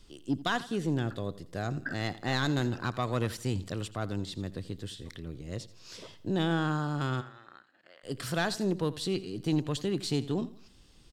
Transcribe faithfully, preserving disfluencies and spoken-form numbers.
υπάρχει δυνατότητα, ε, αν απαγορευτεί τέλος πάντων η συμμετοχή τους στις εκλογές, να εκφράσει την, υποψή, την υποστήριξή του